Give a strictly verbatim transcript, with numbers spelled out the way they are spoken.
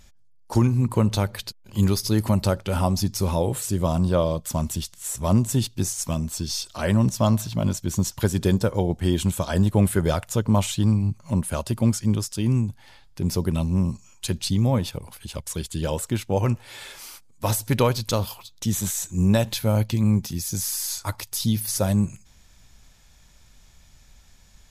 Kundenkontakt, Industriekontakte haben Sie zuhauf. Sie waren ja zwanzig zwanzig bis zwanzig einundzwanzig meines Wissens Präsident der Europäischen Vereinigung für Werkzeugmaschinen und Fertigungsindustrien, dem sogenannten CECIMO. Ich hoffe, ich habe es richtig ausgesprochen. Was bedeutet doch dieses Networking, dieses Aktivsein?